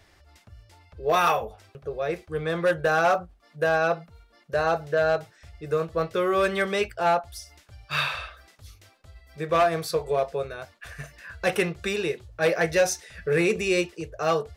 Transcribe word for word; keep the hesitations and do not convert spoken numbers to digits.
Wow! To wipe. Remember, dab, dab, dab, dab. You don't want to ruin your makeups. Diba, I'm so guwapo na? I can feel it. I, I just radiate it out.